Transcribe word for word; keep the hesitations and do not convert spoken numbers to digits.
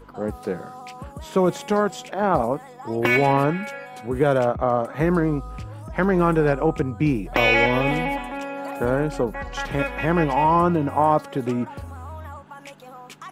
right there. So it starts out one. We got a uh, hammering, hammering onto that open B. A one. Okay, so just ha hammering on and off to the